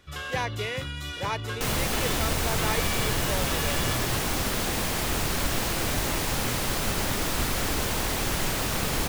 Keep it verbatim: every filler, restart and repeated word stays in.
क्या के राजनीतिक सांप्रदायिक